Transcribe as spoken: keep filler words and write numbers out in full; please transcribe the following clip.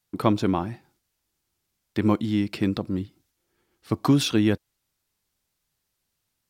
Kom til mig. Det må I ikke hindre dem i. For Guds rige